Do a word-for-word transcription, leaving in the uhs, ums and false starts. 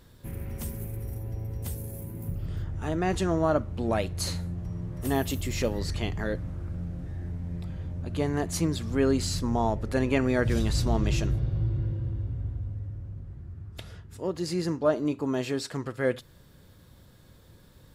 I imagine a lot of blight. And actually two shovels can't hurt. Again, that seems really small, but then again we are doing a small mission. If all disease and blight in equal measures, come prepared to